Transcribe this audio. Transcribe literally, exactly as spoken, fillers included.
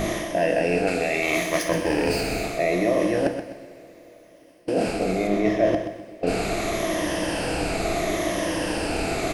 Ahí, ahí es donde hay bastante luz. Eh, yo, yo también viajar.